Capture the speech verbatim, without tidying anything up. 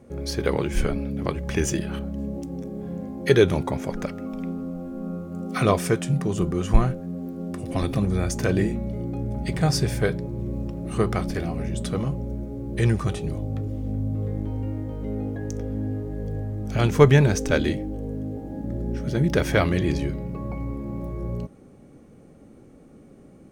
c'est d'avoir du fun, d'avoir du plaisir et d'être donc confortable. Alors faites une pause au besoin pour prendre le temps de vous installer et quand c'est fait, repartez l'enregistrement et nous continuons. Alors une fois bien installé, je vous invite à fermer les yeux.